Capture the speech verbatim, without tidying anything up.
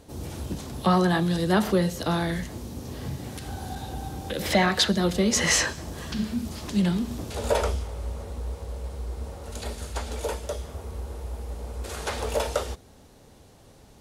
All that I'm really left with are facts without faces, mm-hmm. you know?